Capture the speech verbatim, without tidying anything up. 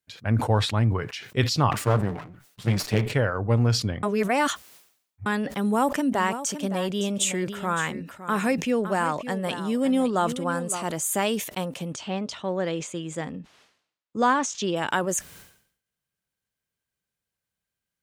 and coarse language. It's not for everyone. Please take care when listening. Are we rare? And welcome back welcome to Canadian, back to Canadian True, Crime. True Crime. I hope you're well hope you're and that well you and your loved you ones had a safe and content holiday season. Last year, I was